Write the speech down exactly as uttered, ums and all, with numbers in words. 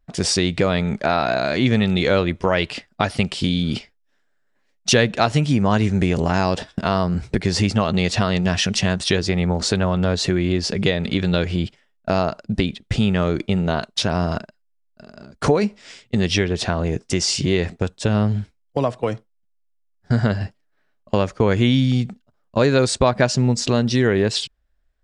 to see going, uh, even in the early break. I think he, Jake, I think he might even be allowed um, because he's not in the Italian national champs jersey anymore, so no one knows who he is. Again, even though he uh, beat Pino in that uh, uh, Koi in the Giro d'Italia this year. But um, Olaf Koi. Olaf Koi. He, oh, yeah, that was Sparkassen Münsterland Giro, yes.